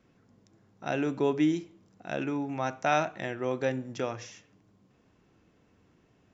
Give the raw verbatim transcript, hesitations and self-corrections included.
Alu Gobi Alu Matar and Rogan Josh